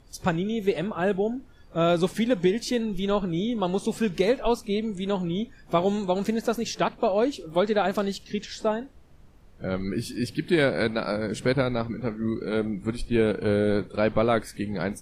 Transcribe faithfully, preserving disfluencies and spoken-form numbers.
das Panini W M-Album, äh, so viele Bildchen wie noch nie, man muss so viel Geld ausgeben wie noch nie. Warum, warum findet das nicht statt bei euch? Wollt ihr da einfach nicht kritisch sein? Ähm, ich ich gebe dir äh, na, später nach dem Interview, ähm, würde ich dir äh, drei Ballacks gegen eins